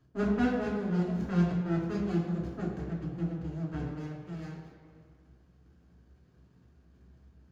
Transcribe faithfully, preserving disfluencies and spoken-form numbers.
When that recommends that the figures of the purpose of the given to you by the way of